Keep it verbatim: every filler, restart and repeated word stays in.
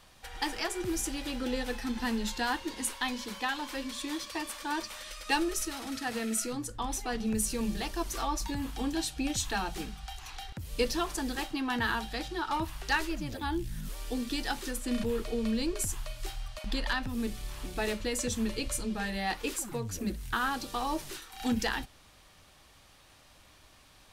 Als erstes müsst ihr die reguläre Kampagne starten, ist eigentlich egal auf welchem Schwierigkeitsgrad. Dann müsst ihr unter der Missionsauswahl die Mission Black Ops auswählen und das Spiel starten. Ihr taucht dann direkt neben einer Art Rechner auf, da geht ihr dran und geht auf das Symbol oben links. Geht einfach mit bei der PlayStation mit X und bei der Xbox mit A drauf und da